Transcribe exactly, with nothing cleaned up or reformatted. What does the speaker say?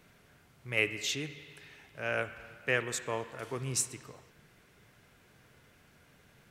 medici eh, per lo sport agonistico.